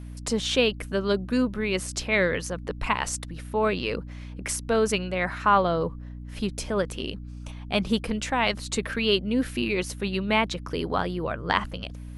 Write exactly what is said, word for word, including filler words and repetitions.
to shake the lugubrious terrors of the past before you, exposing their hollow futility, and he contrives to create new fears for you magically while you are laughing at